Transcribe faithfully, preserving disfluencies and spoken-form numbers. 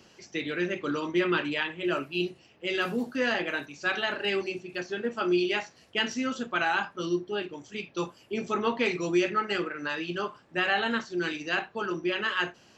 Exteriores de Colombia, María Ángela Holguín, en la búsqueda de garantizar la reunificación de familias que han sido separadas producto del conflicto, informó que el gobierno neogranadino dará la nacionalidad colombiana a